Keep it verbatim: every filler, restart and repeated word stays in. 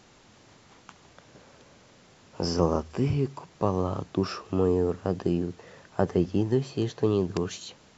золотые купола душу мою радуют отойди до сей что не дождь